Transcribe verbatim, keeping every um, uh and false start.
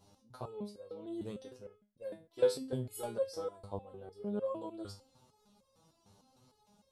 kalmaması lazım. Onu iyi denk getirelim. Yani gerçekten güzel derslerden kalman lazım. Öyle random ders